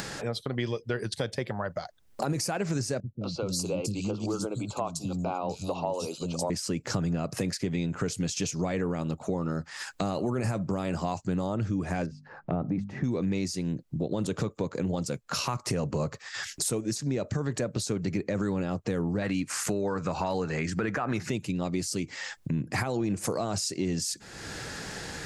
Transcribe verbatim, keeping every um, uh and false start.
And it's going to be, it's going to take him right back. I'm excited for this episode today because we're going to be talking about the holidays, which are obviously coming up, Thanksgiving and Christmas just right around the corner. Uh, we're going to have Brian Hoffman on, who has uh, these two amazing, well, one's a cookbook and one's a cocktail book. So this is going to be a perfect episode to get everyone out there ready for the holidays. But it got me thinking, obviously, Halloween for us is